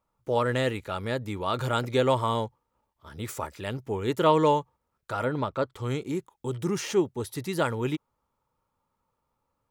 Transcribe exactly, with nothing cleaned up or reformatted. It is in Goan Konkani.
पोरण्या रिकाम्या दिवाघरांत गेलों हांव आनी फाटल्यान पळयत रावलों कारण म्हाका थंय एक अदृश्य उपस्थिती जाणवली.